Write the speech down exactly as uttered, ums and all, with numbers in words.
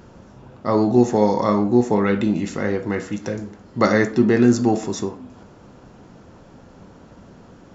I will go for I will go for riding if I have my free time but I have to balance both also